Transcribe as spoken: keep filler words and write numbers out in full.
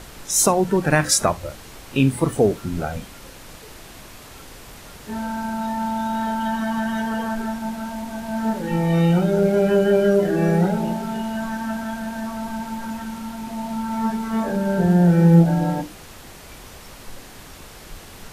sal tot regstappe en vervolging lei.